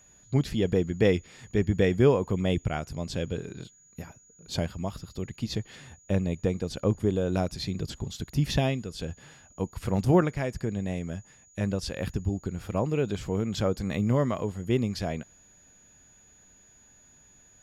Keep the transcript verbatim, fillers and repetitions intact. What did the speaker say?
Moet via B B B. B B B wil ook wel meepraten, want ze hebben, ja, zijn gemachtigd door de kiezer. En ik denk dat ze ook willen laten zien dat ze constructief zijn, dat ze ook verantwoordelijkheid kunnen nemen en dat ze echt de boel kunnen veranderen. Dus voor hun zou het een enorme overwinning zijn.